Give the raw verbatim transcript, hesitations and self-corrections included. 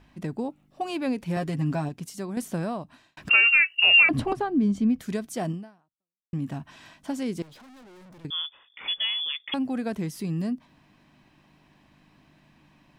되고 홍위병이 돼야 되는가 이렇게 지적을 했어요. 총선 민심이 두렵지 않나 입니다. 사실 이제 현역 의원들에게 한고리가 될 수 있는